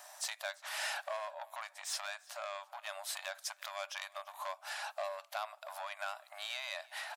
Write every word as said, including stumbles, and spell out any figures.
tak okolitý svet bude musieť akceptovať, že jednoducho tam vojna nie je.